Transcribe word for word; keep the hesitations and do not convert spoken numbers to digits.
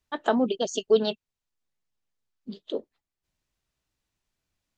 Ah, kamu dikasih kunyit gitu.